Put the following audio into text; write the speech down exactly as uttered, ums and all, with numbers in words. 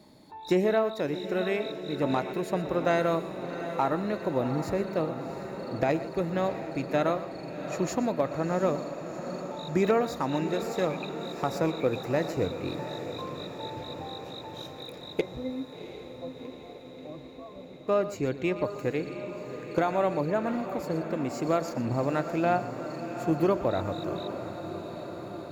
चेहरा और चरित्र रे निज मातृ संप्रदायर आरण्यक बन्ही सहित दायित्वहीन पितार सुषम गठनर विरल सामंजस्य हासिल करथिला झीटी। झीटीए पक्षरे ग्रामर महिला मानक सहित मिशिबार संभावना थिला सुदूर पराहत।